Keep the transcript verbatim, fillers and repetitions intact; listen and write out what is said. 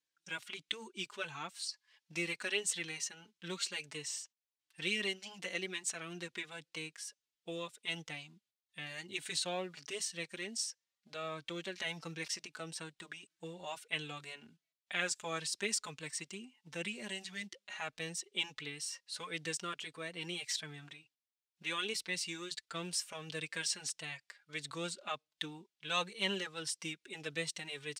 roughly two equal halves, the recurrence relation looks like this. Rearranging the elements around the pivot takes O of n time, and if we solve this recurrence, the total time complexity comes out to be O of n log n. As for space complexity, the rearrangement happens in place, so it does not require any extra memory. The only space used comes from the recursion stack, which goes up to log n levels deep in the best and average